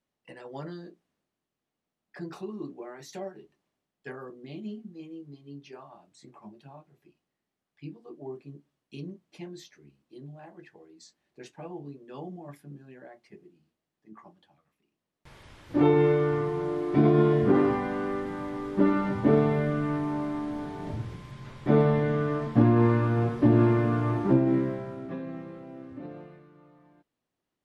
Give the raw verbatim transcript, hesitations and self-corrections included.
And I want to conclude where I started. There are many, many, many jobs in chromatography. People that work in, in chemistry, in laboratories, there's probably no more familiar activity than chromatography.